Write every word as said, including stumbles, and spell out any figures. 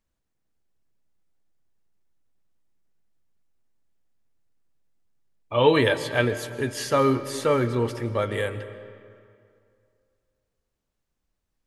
Oh yes, and it's it's so so exhausting by the end.